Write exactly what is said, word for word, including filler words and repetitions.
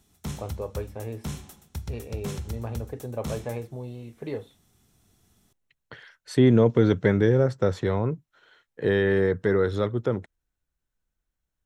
En cuanto a paisajes, eh, eh, me imagino que tendrá paisajes muy fríos. Sí, no, pues depende de la estación, eh, pero eso es algo también